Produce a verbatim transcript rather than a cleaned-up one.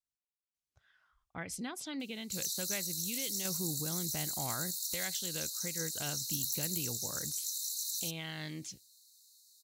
All right, so now it's time to get into it. So guys, if you didn't know who Will and Ben are, they're actually the creators of the Gundy Awards. And